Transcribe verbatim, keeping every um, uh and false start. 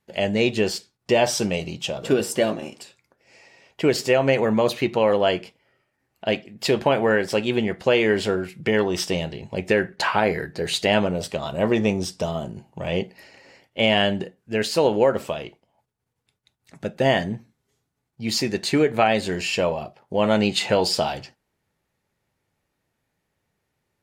and they just decimate each other. To a stalemate. To a stalemate where most people are like, like to a point where it's like even your players are barely standing. Like they're tired. Their stamina's gone. Everything's done, right? And there's still a war to fight. But then you see the two advisors show up, one on each hillside.